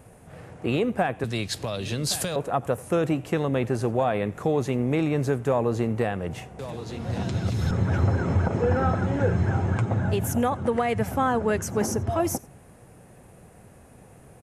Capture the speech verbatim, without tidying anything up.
The impact of the explosions felt up to thirty kilometres away and causing millions of dollars in damage. It's not the way the fireworks were supposed to.